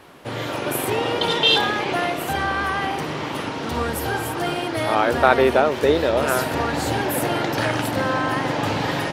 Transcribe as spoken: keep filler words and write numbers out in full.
Rồi chúng ta đi tới một tí nữa ha.